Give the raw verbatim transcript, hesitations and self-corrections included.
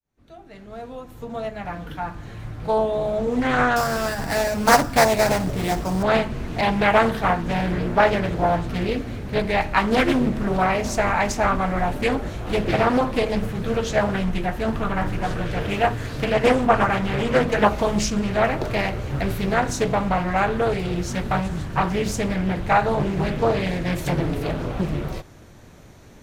De nuevo zumo de naranja con una eh, marca de garantía como es el naranja del Valle del Guadalquivir. Creo que añade un plus a esa, a esa valoración y esperamos que en el futuro sea una indicación geográfica protegida que le dé un valor añadido y que los consumidores que al final sepan valorarlo y sepan abrirse en el mercado un hueco de, de excelencia.